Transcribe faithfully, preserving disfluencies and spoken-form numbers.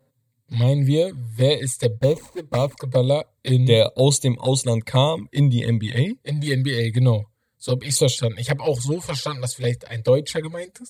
meinen wir, wer ist der beste Basketballer, in der aus dem Ausland kam, in die N B A? In die N B A, genau. So habe ich es verstanden. Ich habe auch so verstanden, dass vielleicht ein Deutscher gemeint ist.